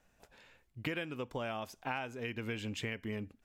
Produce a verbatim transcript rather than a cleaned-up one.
get into the playoffs as a division champion